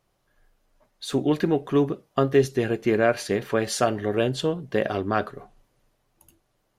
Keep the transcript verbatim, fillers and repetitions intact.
Su último club antes de retirarse fue San Lorenzo de Almagro.